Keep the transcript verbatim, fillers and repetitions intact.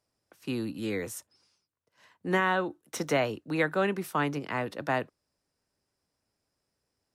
few years. Now, today, we are going to be finding out about